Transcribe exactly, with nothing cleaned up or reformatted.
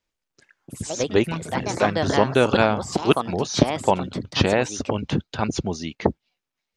Swing ist ein besonderer Rhythmus von Jazz- und Tanzmusik.